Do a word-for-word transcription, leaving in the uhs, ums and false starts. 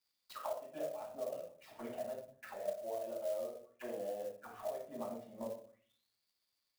det bliver bare noget, selvfølgelig kan man kreatur allerede, øh, du får ikke lige mange timer.